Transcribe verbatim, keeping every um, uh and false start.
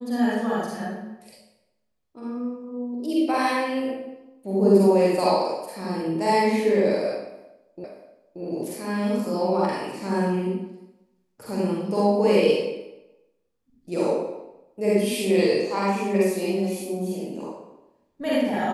通常来做晚餐？嗯，一般不会作为早餐，但是午餐和晚餐可能都会有，那就是它是随着心情的。面条、